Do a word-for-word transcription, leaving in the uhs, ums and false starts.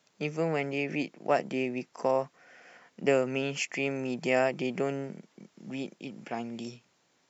even when they read what they recall the mainstream media they don't read IT blindly